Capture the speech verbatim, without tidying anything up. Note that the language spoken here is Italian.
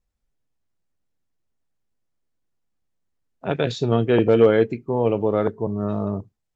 Eh beh, se no anche a livello etico lavorare con, eh,